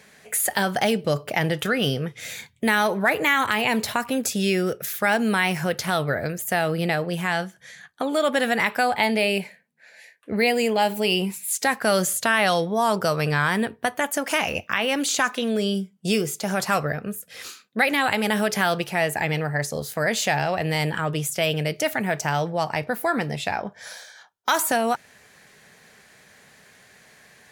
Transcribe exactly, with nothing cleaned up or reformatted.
of a book and a dream. Now, right now, I am talking to you from my hotel room. So, you know, we have a little bit of an echo and a really lovely stucco style wall going on, but that's okay. I am shockingly used to hotel rooms. Right now, I'm in a hotel because I'm in rehearsals for a show, and then I'll be staying in a different hotel while I perform in the show. Also,